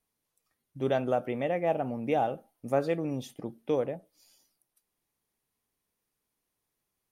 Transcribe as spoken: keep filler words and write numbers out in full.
Durant la Primera Guerra Mundial va ser un instructor